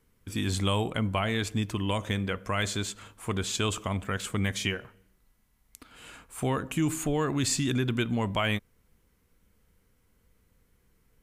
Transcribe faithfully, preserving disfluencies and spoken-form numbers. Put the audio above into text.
is low and buyers need to lock in their prices for the sales contracts for next year. For Q four, we see a little bit more buying